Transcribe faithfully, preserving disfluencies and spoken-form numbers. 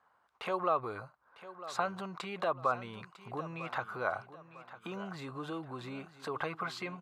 थेवब्लाबो सानजुनथि दाब्बानि गुननि थाखोआ इं जिगुजौ गुजि जौथाइफोरसिम